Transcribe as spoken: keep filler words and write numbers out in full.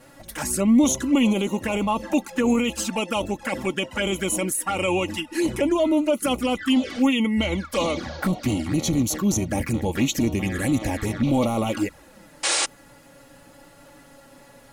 ca să musc mâinile cu care mă apuc de urechi și mă dau cu capul de pereți de să-mi sară ochii, că nu am învățat la timp Win Mentor. Copii, ne cerem scuze, dar când poveștile devin realitate, morala e